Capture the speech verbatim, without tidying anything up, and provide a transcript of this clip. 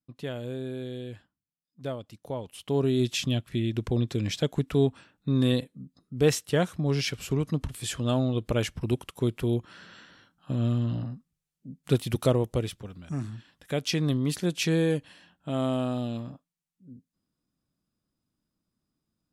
Тя е... дава ти Cloud Storage, някакви допълнителни неща, които не... без тях можеш абсолютно професионално да правиш продукт, който а... да ти докарва пари, според мен. Uh-huh. Така че не мисля, че а...